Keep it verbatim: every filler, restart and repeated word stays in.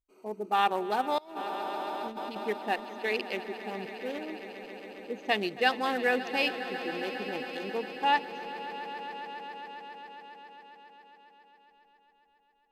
Hold the bottle level and keep your cut straight as you come through. This time you don't want to rotate because you're making an angled cut.